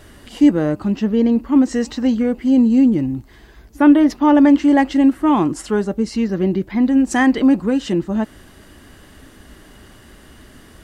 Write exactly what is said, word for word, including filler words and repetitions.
Cuba contravening promises to the European Union. Sunday's parliamentary election in France throws up issues of independence and immigration for her